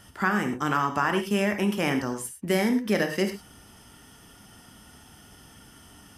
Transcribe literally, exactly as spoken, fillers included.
Prime on all body care and candles. Then get a fifty